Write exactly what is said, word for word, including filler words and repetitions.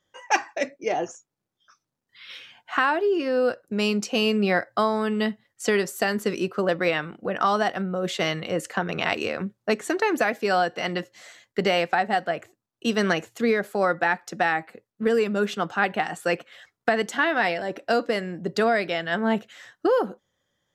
Yes. How do you maintain your own sort of sense of equilibrium when all that emotion is coming at you? Like sometimes I feel at the end of the day, if I've had like even like three or four back-to-back really emotional podcasts, like by the time I like open the door again, I'm like, ooh,